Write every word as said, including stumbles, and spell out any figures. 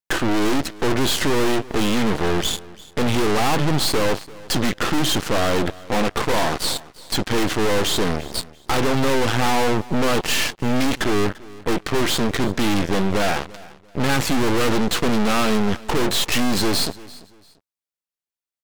create or destroy a universe, and he allowed himself to be crucified on a cross to pay for our sins. I don't know how much meeker a person could be than that. Matthew eleven twenty-nine quotes Jesus